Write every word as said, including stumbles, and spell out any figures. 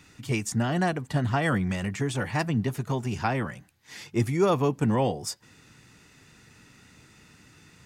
indicates nine out of ten hiring managers are having difficulty hiring. If you have open roles,